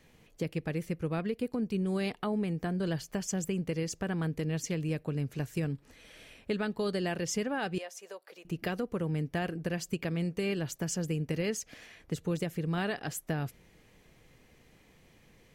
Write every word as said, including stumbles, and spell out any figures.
ya que parece probable que continúe aumentando las tasas de interés para mantenerse al día con la inflación. El Banco de la Reserva había sido criticado por aumentar drásticamente las tasas de interés después de afirmar hasta